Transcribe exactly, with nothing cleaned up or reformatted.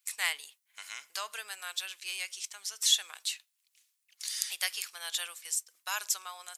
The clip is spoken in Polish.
tknęli. Mhm. Dobry menadżer wie, jak ich tam zatrzymać. I takich menadżerów jest bardzo mało na